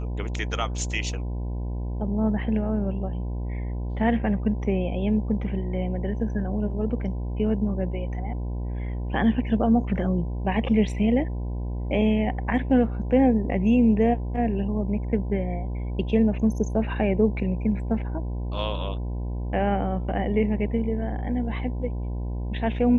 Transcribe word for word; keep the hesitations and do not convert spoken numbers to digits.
جابت لي دراع بلاي ستيشن. الله، ده حلو قوي والله. انت عارف انا كنت ايام ما كنت في المدرسه سنه اولى برضه كان في واد معجبيه، تمام. فانا فاكره بقى الموقف ده قوي، بعت لي رساله. آه عارفه خطنا القديم ده اللي هو بنكتب آه الكلمه في نص الصفحه، يا دوب كلمتين في الصفحه. اه اه. اه فقال لي، فكاتب لي بقى انا بحبك، مش عارفه ايه.